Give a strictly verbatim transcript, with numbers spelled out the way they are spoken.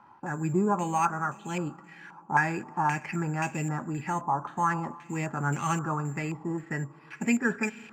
Uh, we do have a lot on our plate, right, uh, coming up, and that we help our clients with on an ongoing basis. And I think there's going to